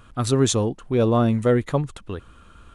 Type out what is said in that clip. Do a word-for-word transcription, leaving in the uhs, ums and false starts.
As a result, we are lying very comfortably.